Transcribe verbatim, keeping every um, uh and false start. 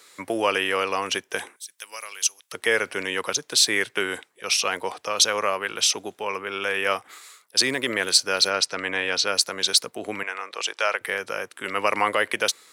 puolin, joilla on sitten, sitten varallisuutta kertynyt, joka sitten siirtyy jossain kohtaa seuraaville sukupolville. Ja, ja siinäkin mielessä tämä säästäminen ja säästämisestä puhuminen on tosi tärkeää. Että kyllä me varmaan kaikki tästä